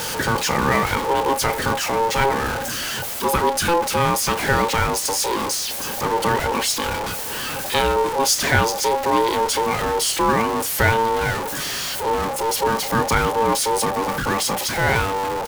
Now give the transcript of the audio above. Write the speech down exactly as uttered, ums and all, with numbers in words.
culture and relative cultural genre, but they will tend to psychologize disease that we don't understand. And this ties deeply into our story with Fanny Lou, where these words for diagnosis over the course of time.